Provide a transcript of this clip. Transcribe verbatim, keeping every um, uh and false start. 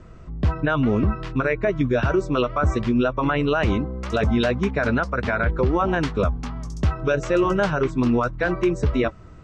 Namun, mereka juga harus melepas sejumlah pemain lain, lagi-lagi karena perkara keuangan klub. Barcelona harus menguatkan tim setiap